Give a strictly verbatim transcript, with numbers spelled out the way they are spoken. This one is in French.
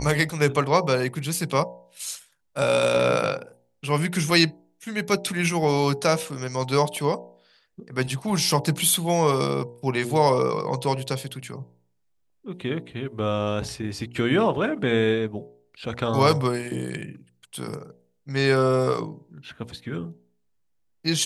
Malgré qu'on n'avait pas le droit, bah écoute, je sais pas. Euh, genre, vu que je voyais plus mes potes tous les jours au taf, même en dehors, tu vois. Et bah, du coup, je sortais plus souvent euh, pour les voir euh, en dehors du taf et tout, tu vois. Ok, ok, bah c'est c'est curieux en vrai, mais bon, Ouais, chacun, bah, et- écoute, euh, mais euh, chacun fait ce qu'il veut, hein. et je